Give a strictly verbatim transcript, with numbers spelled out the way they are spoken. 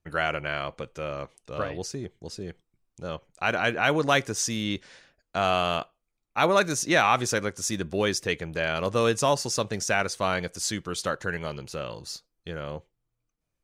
Grata now, but uh, uh right. we'll see. We'll see. No, I, I, I would like to see. Uh, I would like to. See, yeah, obviously, I'd like to see the boys take him down. Although it's also something satisfying if the supers start turning on themselves. You know.